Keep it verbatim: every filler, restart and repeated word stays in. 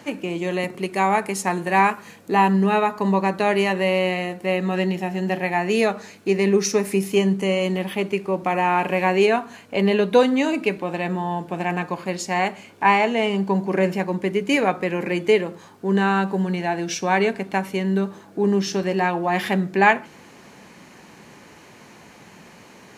Que yo le explicaba que saldrá las nuevas convocatorias de, de modernización de regadío y del uso eficiente energético para regadío en el otoño y que podremos, podrán acogerse a él, a él en concurrencia competitiva, pero reitero, una comunidad de usuarios que está haciendo un uso del agua ejemplar.